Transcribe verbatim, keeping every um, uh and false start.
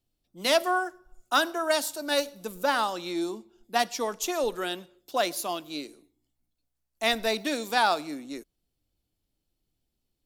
Never underestimate the value that your children place on you. And they do value you.